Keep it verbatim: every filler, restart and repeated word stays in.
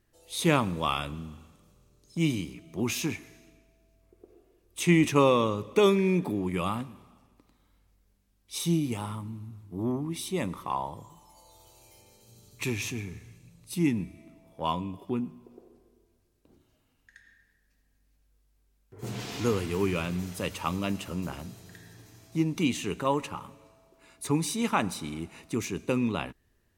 向晚亦不是。驱车登古原，夕阳无限好，只是近黄昏。乐游原在长安城南，因地势高敞，从西汉起就是登览